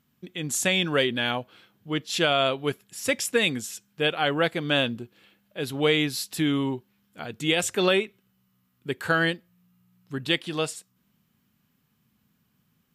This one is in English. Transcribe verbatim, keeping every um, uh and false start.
insane right now, which uh, with six things that I recommend as ways to uh, de-escalate the current ridiculous